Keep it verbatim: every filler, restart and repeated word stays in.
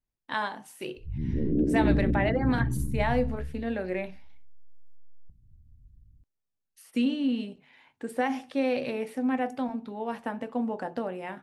Ah, sí. O sea, me preparé demasiado y por fin lo logré. Sí, tú sabes que ese maratón tuvo bastante convocatoria.